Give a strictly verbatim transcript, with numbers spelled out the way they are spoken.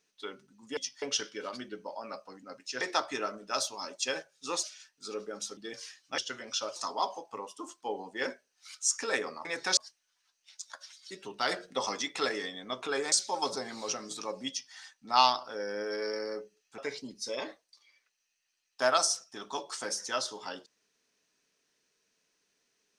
większe piramidy, bo ona powinna być. Ta piramida, słuchajcie, zrobiłem sobie jeszcze większa, cała po prostu w połowie sklejona. Też i tutaj dochodzi klejenie. No klejenie z powodzeniem możemy zrobić na yy, technice. Teraz tylko kwestia, słuchajcie,